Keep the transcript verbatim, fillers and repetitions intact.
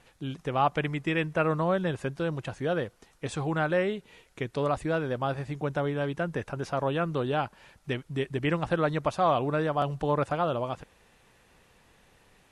te va a permitir entrar o no en el centro de muchas ciudades. Eso es una ley que todas las ciudades de más de cincuenta mil habitantes están desarrollando ya. De, de, debieron hacerlo el año pasado, algunas ya van un poco rezagadas, lo van a hacer.